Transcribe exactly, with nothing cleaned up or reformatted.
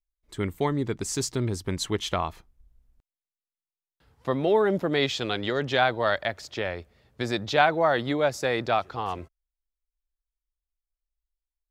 to inform you that the system has been switched off. For more information on your Jaguar X J, visit jaguar U S A dot com.